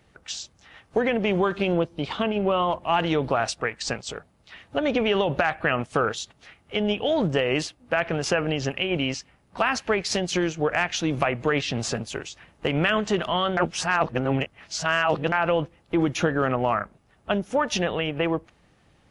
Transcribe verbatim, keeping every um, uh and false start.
We're going to be working with the Honeywell audio glass break sensor. Let me give you a little background first. In the old days, back in the seventies and eighties, glass break sensors were actually vibration sensors. They mounted on the sound, and then when it sounded, it would trigger an alarm. Unfortunately, they were